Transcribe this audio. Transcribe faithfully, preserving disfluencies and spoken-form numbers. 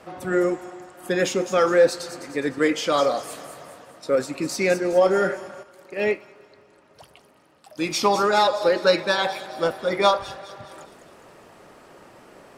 Through, finish with my wrist, and get a great shot off. So as you can see underwater, okay, lead shoulder out, right leg back, left leg up.